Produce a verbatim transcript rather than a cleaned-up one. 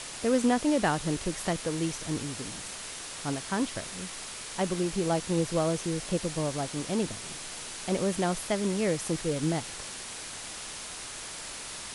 There was nothing about him to excite the least uneasiness. On the contrary, I believed he liked me as well as he was capable of liking anybody, and it was now seven years since we had met.